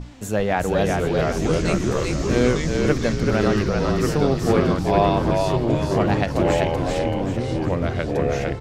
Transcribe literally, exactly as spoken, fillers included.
ezzel járó előre. Röviden tudom elmondani szó, hogy a lehetőség. A lehetőség.